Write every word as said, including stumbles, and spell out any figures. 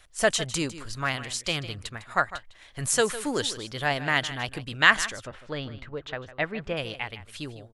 Such a dupe was my understanding to my heart, and so foolishly did I imagine I could be master of a flame to which I was every day adding fuel.